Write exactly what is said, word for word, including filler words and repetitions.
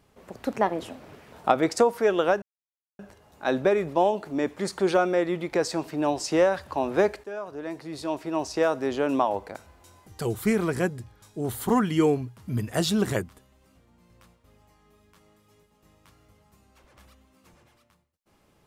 pour toute la région. Avec Tawfir El Ghad, Al-Barid Bank met plus que jamais l'éducation financière comme vecteur de l'inclusion financière des jeunes Marocains. توفير الغد وفروا اليوم من أجل الغد.